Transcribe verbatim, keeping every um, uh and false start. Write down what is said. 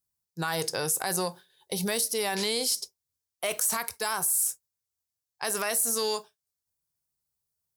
Neid ist. Also ich möchte ja nicht exakt das. Also weißt du, so